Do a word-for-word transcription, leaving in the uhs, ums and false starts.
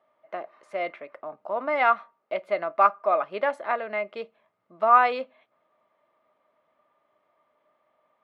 että Cedric on komea, että sen on pakko olla hidasälynenkin, vai